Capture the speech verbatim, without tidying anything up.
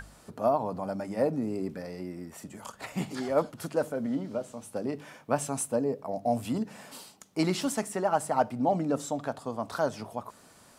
Je pars dans la Mayenne et ben, c'est dur. Et hop, toute la famille va s'installer va s'installer en, en ville. Et les choses s'accélèrent assez rapidement. En mille neuf cent quatre-vingt-treize, je crois